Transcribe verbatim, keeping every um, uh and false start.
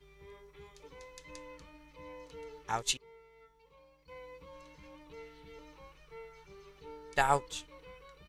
Ouchie. Ouch.